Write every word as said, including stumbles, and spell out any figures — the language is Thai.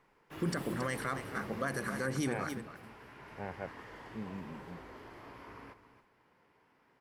คุณจับผมทำไมครับอ่ะผมก็อาจจะถามเจ้าหน้าที่ไปอ่าก่อนอ่าครับอืมอืมอืม